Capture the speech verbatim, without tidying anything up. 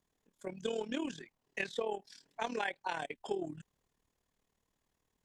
from doing music. And so I'm like, all right, cool.